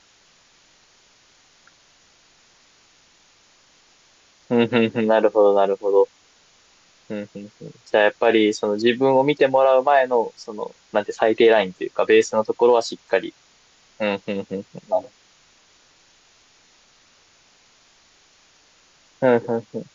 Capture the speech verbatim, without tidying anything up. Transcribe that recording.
うん、うん、うん、なるほど、なるほど。うん、うん、うん。じゃあやっぱり、その自分を見てもらう前の、その、なんて最低ラインというか、ベースのところはしっかり。うん、うん、うん、うん。なるうん、うん、うん。